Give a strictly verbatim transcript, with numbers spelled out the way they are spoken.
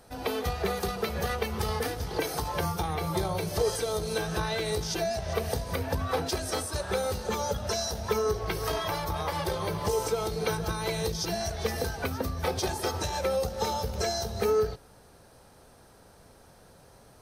I'm gonna put on the iron shirt, just a second of the earth. I'm gonna put on the iron shirt, just the devil of the earth.